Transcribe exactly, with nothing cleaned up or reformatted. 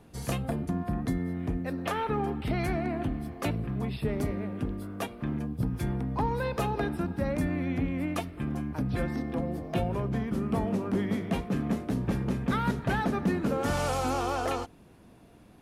And I don't care if we share only moments a day. I just don't wanna be lonely. I'd rather be loved.